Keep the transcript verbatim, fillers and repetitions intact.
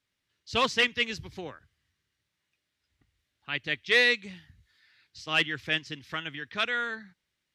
So same thing as before. High-tech jig. Slide your fence in front of your cutter.